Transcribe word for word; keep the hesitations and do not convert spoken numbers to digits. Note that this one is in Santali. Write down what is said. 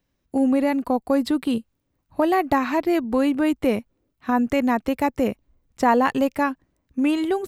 ᱩᱢᱮᱨᱟᱱ ᱠᱚᱠᱚᱭ ᱡᱩᱜᱤ ᱦᱚᱞᱟ ᱰᱟᱦᱟᱨ ᱨᱮ ᱵᱟᱹᱭ ᱵᱟᱹᱭᱛᱮ ᱦᱟᱱᱛᱮ ᱱᱟᱛᱮ ᱠᱟᱛᱮ ᱪᱟᱞᱟᱜ ᱞᱮᱠᱟ ᱢᱤᱨᱞᱩᱝ